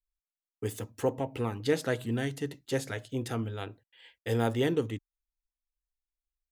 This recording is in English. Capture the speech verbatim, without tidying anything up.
with a proper plan, just like United, just like Inter Milan. And at the end of the